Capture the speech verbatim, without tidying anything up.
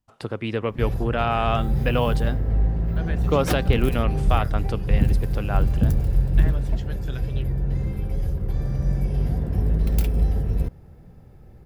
capito, proprio cura veloce. Vabbè, cosa che lui non fa tanto bene rispetto alle altre. Eh, ma semplicemente alla fine